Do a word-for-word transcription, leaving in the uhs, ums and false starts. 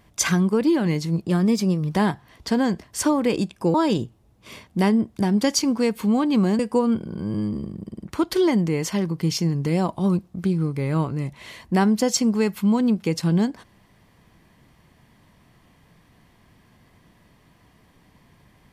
장거리 연애 중, 연애 중입니다. 저는 서울에 있고 하와이. 남, 남자친구의 부모님은 음, 포틀랜드에 살고 계시는데요. 어, 미국에요. 네. 남자친구의 부모님께 저는